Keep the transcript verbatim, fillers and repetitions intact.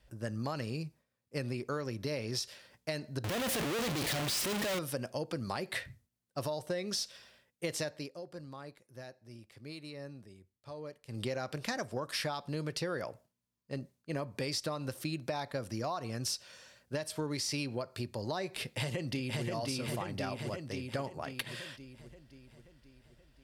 than money in the early days. And the benefit really becomes, think of an open mic of all things. It's at the open mic that the comedian, the poet can get up and kind of workshop new material. And, you know, based on the feedback of the audience, that's where we see what people like. And indeed, we and also indeed, find indeed, out what indeed, they don't indeed, like. Indeed, indeed, indeed.